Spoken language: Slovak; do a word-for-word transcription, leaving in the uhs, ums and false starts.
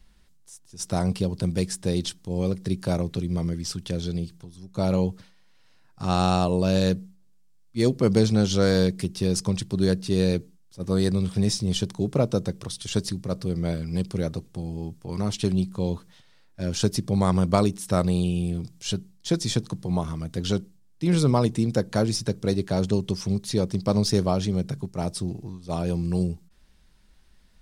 stánky alebo ten backstage po elektrikárov, ktorých máme vysúťažených, po zvukárov. Ale je úplne bežné, že keď skončí podujatie, sa to jednoducho nesmie všetko upratať, tak proste všetci upratujeme neporiadok po, po návštevníkoch, všetci pomáhame baliť stany, všetci všetko pomáhame. Takže tým, že sme mali tým, tak každý si tak prejde každou tú funkciu a tým pádom si aj vážime takú prácu vzájomnú.